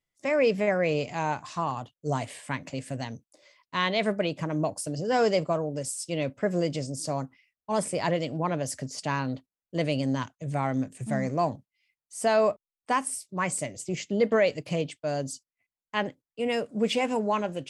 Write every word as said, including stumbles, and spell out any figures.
very, very uh, hard life, frankly, for them. And everybody kind of mocks them and says, oh, they've got all this, you know, privileges and so on. Honestly, I don't think one of us could stand living in that environment for very mm. long. So that's my sense. You should liberate the cage birds. And, you know, whichever one of the